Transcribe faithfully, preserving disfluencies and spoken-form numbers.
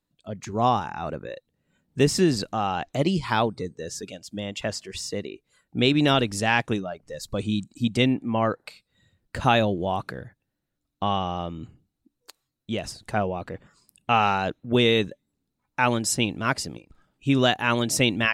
a draw out of it. This is uh, Eddie Howe did this against Manchester City. Maybe not exactly like this, but he he didn't mark Kyle Walker. Um, yes, Kyle Walker. Uh, with Alan Saint-Maximin. He let Alan Saint-Maximin